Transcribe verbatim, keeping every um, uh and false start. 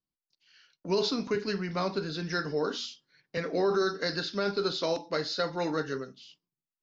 Wilson quickly remounted his injured horse and ordered a dismantled assault by several regiments.